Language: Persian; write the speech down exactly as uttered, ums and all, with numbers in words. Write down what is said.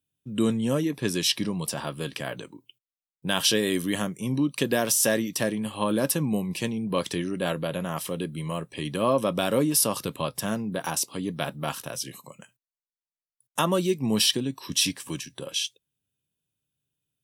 دنیای پزشکی رو متحول کرده بود. نقشه ایوری هم این بود که در سریع ترین حالت ممکن این باکتری رو در بدن افراد بیمار پیدا و برای ساخت پاتن به اسب‌های بدبخت تزریق کنه. اما یک مشکل کوچیک وجود داشت.